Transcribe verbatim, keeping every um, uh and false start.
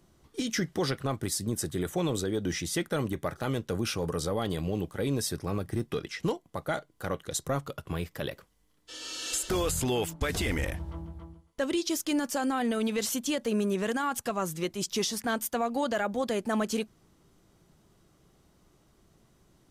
И чуть позже к нам присоединится телефоном заведующий сектором Департамента высшего образования МОН Украины Светлана Критович. Но пока короткая справка от моих коллег. сто слов по теме. Таврический национальный университет имени Вернадского с две тысячи шестнадцатого года работает на материке